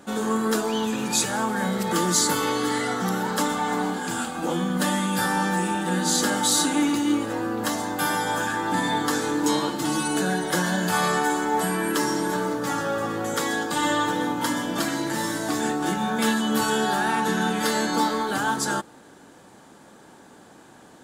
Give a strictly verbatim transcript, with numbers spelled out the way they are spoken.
不容易叫人别想我没有你的消息，因为我一个人，迎面而来的月光拉长。